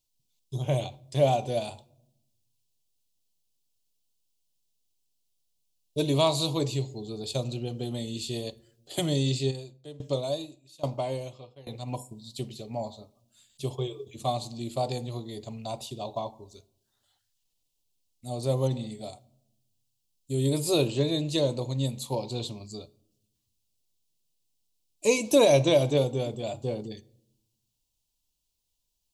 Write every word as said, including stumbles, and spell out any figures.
对啊，对啊，对啊。那理发师会剃胡子的，像这边北美一些北美一些北本来像白人和黑人，他们胡子就比较茂盛，就会有理发师理发店就会给他们拿剃刀刮胡子。那我再问你一个，有一个字人人见了都会念错，这是什么字？哎，对啊，对啊，对啊，对啊，对啊，对啊，对。